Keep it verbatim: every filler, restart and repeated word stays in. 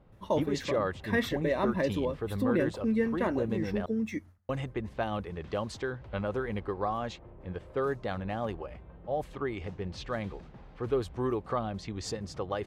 号飞船开始被安排做苏联空间站的运输工具。One had been found in a dumpster, another in a garage, and the third down an alleyway. All three had been strangled. For those brutal crimes, he was sentenced to life